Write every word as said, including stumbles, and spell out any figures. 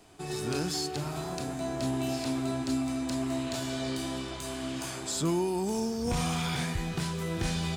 The stars so wide